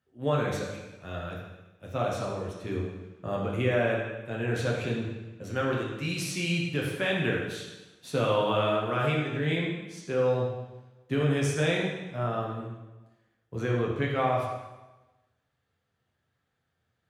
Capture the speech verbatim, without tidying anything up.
One interception. Uh, I thought I saw there was two. Um, but he had an interception as a member of the D C Defenders. So uh, Raheem the Dream still doing his thing. Um, was able to pick off